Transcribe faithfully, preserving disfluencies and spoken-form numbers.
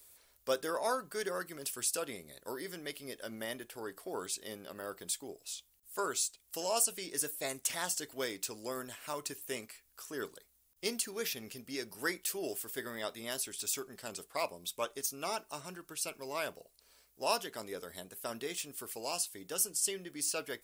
But there are good arguments for studying it, or even making it a mandatory course in American schools. First, philosophy is a fantastic way to learn how to think clearly. Intuition can be a great tool for figuring out the answers to certain kinds of problems, but it's not one hundred percent reliable. Logic, on the other hand, the foundation for philosophy, doesn't seem to be subject